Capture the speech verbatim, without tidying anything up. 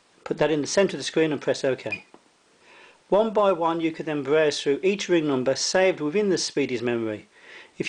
Put that in the centre of the screen and press OK. One by one you can then browse through each ring number saved within the Speedies memory. If